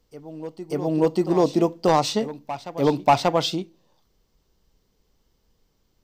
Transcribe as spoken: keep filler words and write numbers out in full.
এবং লতিগুলো অতিরিক্ত আসে এবং পাশাপাশি